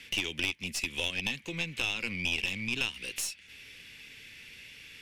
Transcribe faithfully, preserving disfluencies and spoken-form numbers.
I obljetnici vojne komentar Mire Milavec.